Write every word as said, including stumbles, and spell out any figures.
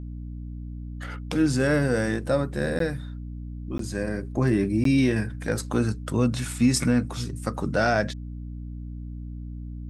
Pois é, eu tava até. Pois é, correria, aquelas coisas todas, difícil, né? Faculdade.